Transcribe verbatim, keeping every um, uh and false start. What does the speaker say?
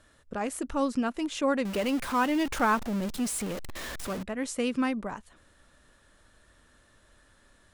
But I suppose nothing short of getting caught in a trap will make you see it, so I'd better save my breath.